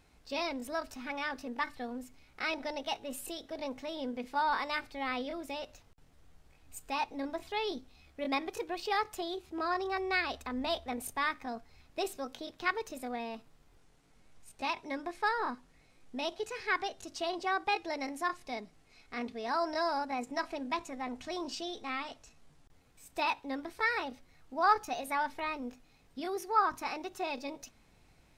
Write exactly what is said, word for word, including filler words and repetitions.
Germs love to hang out in bathrooms. I'm going to get this seat good and clean before and after I use it. Step number three. Remember to brush your teeth morning and night and make them sparkle. This will keep cavities away. Step number four. Make it a habit to change your bed linens often. And we all know there's nothing better than clean sheet night. Step number five. Water is our friend. Use water and detergent